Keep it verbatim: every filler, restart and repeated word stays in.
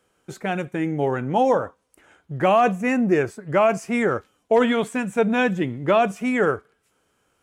this kind of thing more and more. God's in this. God's here. Or you'll sense a nudging. God's here.